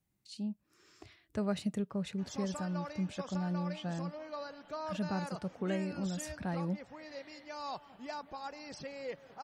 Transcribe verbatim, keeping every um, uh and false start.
to właśnie tylko się utwierdzam w tym przekonaniu, że, że bardzo to kuleje u nas w kraju.